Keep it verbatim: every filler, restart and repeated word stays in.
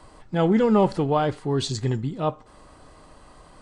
Now we don't know if the y-force is going to be up